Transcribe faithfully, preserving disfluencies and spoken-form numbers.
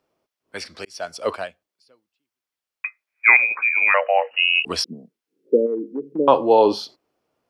Makes complete sense. Okay. So what was